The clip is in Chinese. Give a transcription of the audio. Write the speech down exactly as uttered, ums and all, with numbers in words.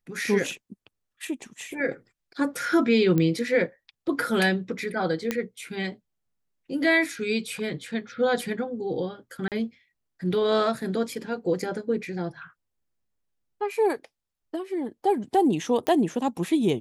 不是，主持是主持人。是他特别有名，就是不可能不知道的，就是全应该属于全全除了全中国，可能很多很多其他国家都会知道他。但是但是但是但你说但你说他不是演